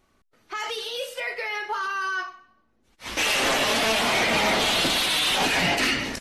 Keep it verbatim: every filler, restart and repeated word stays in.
Happy Easter, Grandpa!